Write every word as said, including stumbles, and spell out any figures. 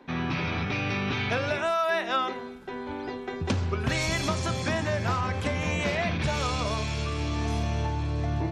Hello, and well, it must have been an archaic tongue.